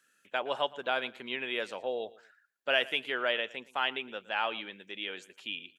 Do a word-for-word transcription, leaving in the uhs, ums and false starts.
That will help the diving community as a whole. But I think you're right. I think finding the value in the video is the key.